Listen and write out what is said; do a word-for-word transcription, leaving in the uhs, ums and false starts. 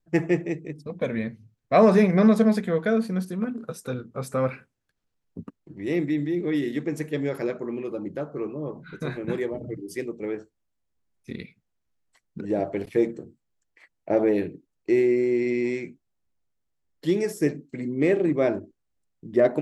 Súper bien. Vamos bien, no nos hemos equivocado, si no estoy mal, hasta, el- hasta ahora. Bien, bien, bien. Oye, yo pensé que ya me iba a jalar por lo menos la mitad, pero no, esta memoria va reduciendo otra vez. Sí. Ya, perfecto. A ver, eh, ¿quién es el primer rival ya